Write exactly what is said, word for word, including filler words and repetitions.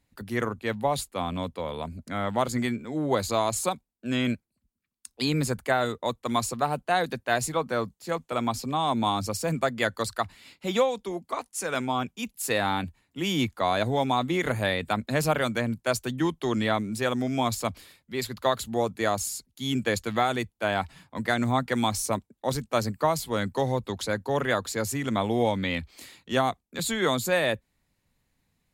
kirurgien vastaanotoilla. Varsinkin U S A:ssa, niin ihmiset käy ottamassa vähän täytettä ja silottelemassa naamaansa sen takia, koska he joutuu katselemaan itseään liikaa ja huomaa virheitä. Hesari on tehnyt tästä jutun ja siellä muun muassa viisikymmentäkaksivuotias kiinteistövälittäjä on käynyt hakemassa osittaisen kasvojen kohotuksen ja korjauksia silmäluomiin. Ja syy on se, että